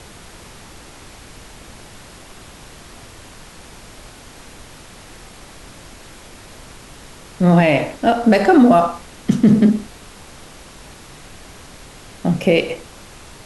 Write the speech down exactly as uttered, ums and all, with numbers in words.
Ouais. Ah, bah comme moi. Ok.